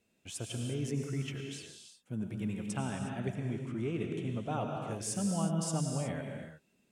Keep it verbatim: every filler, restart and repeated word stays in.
They're such amazing creatures. From the beginning of time, everything we've created came about because someone, somewhere,